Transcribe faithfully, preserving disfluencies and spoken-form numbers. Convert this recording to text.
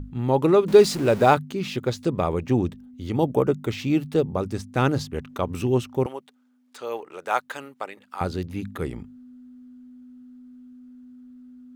مۄغلو دٔسۍ لداخ کہِ شکستہٕ باوجوٗد، یِمو گۄڈٕ کٔشیٖر تہٕ بلتستانس پٮ۪ٹھ قبضہٕ اوس کوٚرمُت، تھٲو لداخن پنٕنۍ آزٲدی قٲیِم۔